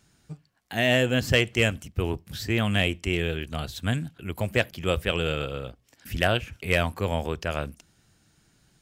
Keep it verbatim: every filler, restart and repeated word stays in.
Eh ben, ça a été un petit peu repoussé. On a été euh, dans la semaine. Le compère qui doit faire le filage est encore en retard.